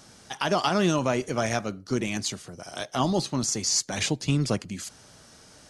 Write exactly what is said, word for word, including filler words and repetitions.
I don't I don't even know if I if I have a good answer for that. I almost want to say special teams, like if you